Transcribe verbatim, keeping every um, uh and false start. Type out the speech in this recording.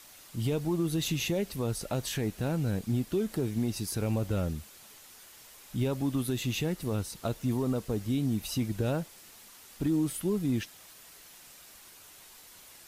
Я буду защищать вас от шайтана не только в месяц Рамадан. Я буду защищать вас от его нападений всегда, при условии,